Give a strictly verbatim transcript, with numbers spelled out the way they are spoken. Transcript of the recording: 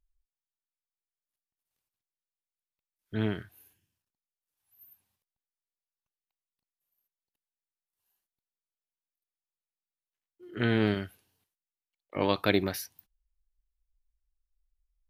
うん。うん。わかります。